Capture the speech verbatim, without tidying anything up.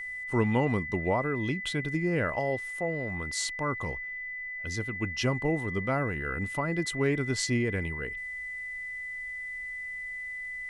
For a moment, the water leaps into the air, all foam and sparkle, as if it would jump over the barrier and find its way to the sea at any rate.